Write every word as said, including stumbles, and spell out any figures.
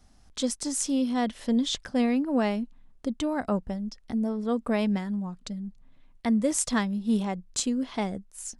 Just as he had finished clearing away, the door opened and the little gray man walked in, and this time he had two heads.